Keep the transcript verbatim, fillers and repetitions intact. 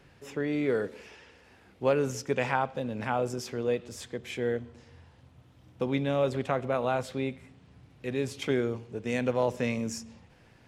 Three, or what is going to happen and how does this relate to Scripture? But we know, as we talked about last week, it is true that the end of all things